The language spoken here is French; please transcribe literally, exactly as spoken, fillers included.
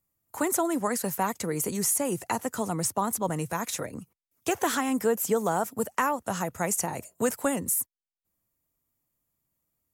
Quince only works with factories that use safe, ethical, and responsible manufacturing. Get the high-end goods you'll love without the high price tag with Quince.